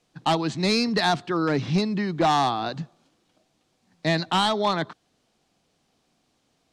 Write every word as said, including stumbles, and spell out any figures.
I was named after a Hindu god, and I want to